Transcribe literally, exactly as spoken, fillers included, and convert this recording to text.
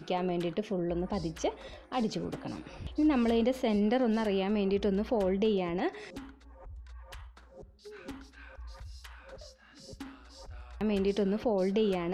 ക്കാൻ വേണ്ടിയിട്ട് ഫുള്ളൊന്ന് പതിച്ച് അടിച്ചു കൊടുക്കണം. ഇനി നമ്മളതിൻ്റെ സെൻറ്റർ ഒന്ന് അറിയാൻ വേണ്ടിയിട്ടൊന്ന് ഫോൾഡ് ചെയ്യാണ്. വേണ്ടിയിട്ടൊന്ന് ഫോൾഡ് ചെയ്യാണ്